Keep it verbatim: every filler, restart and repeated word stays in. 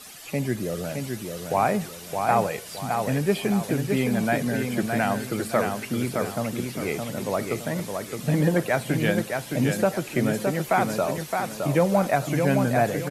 Change your deodorant. Change your deodorant. Why? Why? Phthalates. Phthalates. In addition Phthalates. to in being a nightmare to pronounce because they start with P, but sound like a T H. Never like those things. They mimic estrogen, and this stuff accumulates in your fat cells. You don't want estrogen mimetics.